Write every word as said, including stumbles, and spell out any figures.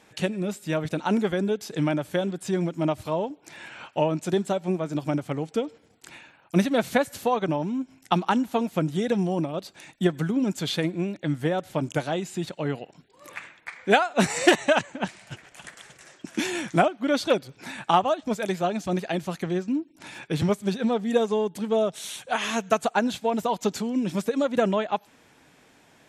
Kenntnis, die habe ich dann angewendet in meiner Fernbeziehung mit meiner Frau. Und zu dem Zeitpunkt war sie noch meine Verlobte. Und ich habe mir fest vorgenommen, am Anfang von jedem Monat ihr Blumen zu schenken im Wert von dreißig Euro. Ja? Na, guter Schritt. Aber ich muss ehrlich sagen, es war nicht einfach gewesen. Ich musste mich immer wieder so drüber ah, dazu anspornen, das auch zu tun. Ich musste immer wieder neu ab